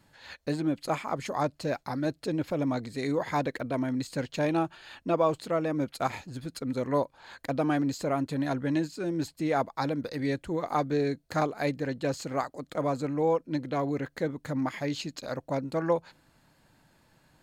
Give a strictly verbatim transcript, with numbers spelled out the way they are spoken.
እዚ ምብጻሕ ኣብ ሸውዓተ ዓመት ንፈለማ ግዜ እዩ ሓደ ቀዳማይ ሚኒስትር ቻይና ናብ ኣውስትራልያ ምብጻሕ ዝፍጽም ዘሎ ቀዳማይ ሚኒስትር አንቶኒ አልቤኒዝ ምስቲ ኣብ ዓለም ብዕብየቱ ኣብ ካልኣይ ደረጃ ስራዕ ቁጠባ ዘለዎ ንግዳዊ ርክብ ከመሓይሽ ይጽዕር እኳ እንተሎ